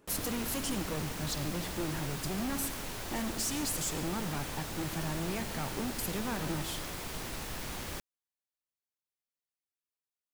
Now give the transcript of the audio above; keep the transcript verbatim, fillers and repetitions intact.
Eftir í Fyllingum þar sem virknin hafi dvínað en síðustu sumar var efni farið að leka út fyrir varirnar.